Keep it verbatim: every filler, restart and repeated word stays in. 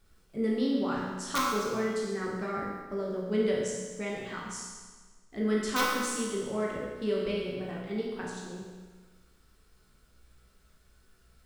In the meanwhile, Top was ordered to mount guard below the windows of Granite House, and when Top received an order, he obeyed it without any questioning.